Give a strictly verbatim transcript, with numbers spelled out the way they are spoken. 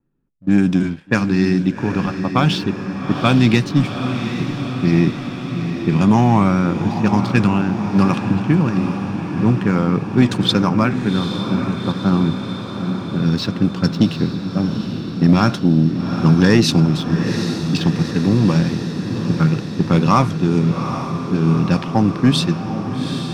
de, de faire des, des cours de rattrapage, c'est c'est pas négatif. C'est c'est vraiment euh, c'est rentré dans, la- dans leur culture et donc euh, eux ils trouvent ça normal que dans, dans certains, euh, certaines pratiques, euh, enfin, les maths ou l'anglais, ils sont, ils sont, ils sont pas très bons, bah, c'est pas, c'est pas grave de, de- d'apprendre plus et